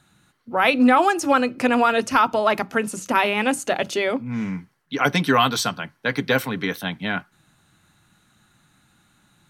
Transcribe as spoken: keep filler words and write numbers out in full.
Right? No one's going to want to topple like a Princess Diana statue. Mm. Yeah, I think you're onto something. That could definitely be a thing, yeah.